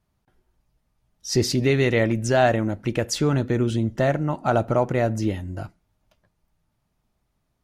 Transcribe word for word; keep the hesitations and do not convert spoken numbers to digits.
Se si deve realizzare un'applicazione per uso interno alla propria azienda.